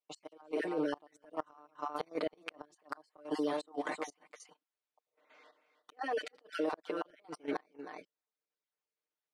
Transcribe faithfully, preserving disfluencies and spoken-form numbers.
jos teillä oli ylimääräistä rahaa heidän ikävänsä kasvoi liian suureksi. Keväällä tytöt olivat juolla ensin vähimmäisiä.